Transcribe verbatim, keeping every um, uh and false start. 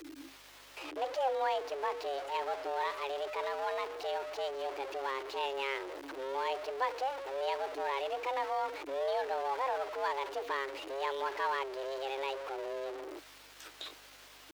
Nĩkĩĩ Mwai Kĩbakĩ egũtũũra aririkanagwo na kĩo kĩgiĩ ũteti wa Kenya? Mwai Kĩbakĩ nĩegũtũũra aririkanagwo nĩ ũndũ wa ũgarũrũku wa gatiba ya mwaka wa ngiri igĩrĩ na ikũmi.